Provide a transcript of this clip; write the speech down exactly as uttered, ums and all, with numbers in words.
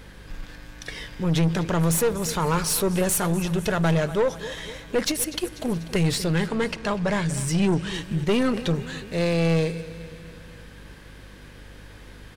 Bom dia, então, para você, vamos falar sobre a saúde do trabalhador. Letícia, em que contexto, né? Como é que está o Brasil dentro... É,